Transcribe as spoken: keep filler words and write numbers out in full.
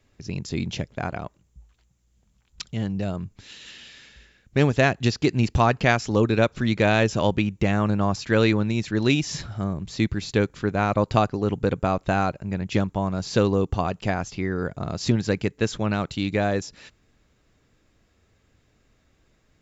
magazine, so you can check that out. And um, man, with that, just getting these podcasts loaded up for you guys. I'll be down in Australia when these release. I'm super stoked for that. I'll talk a little bit about that. I'm going to jump on a solo podcast here uh, as soon as I get this one out to you guys.